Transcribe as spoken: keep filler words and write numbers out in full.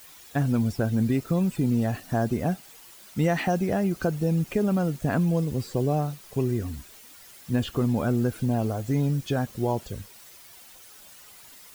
أهلا وسهلا بكم في مياه هادئة. مياه هادئة يقدم كلمة للتأمل والصلاة كل يوم. نشكر مؤلفنا العظيم جاك والتر.